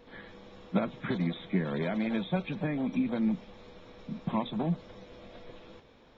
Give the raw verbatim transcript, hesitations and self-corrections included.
That's pretty scary. I mean, is such a thing even possible?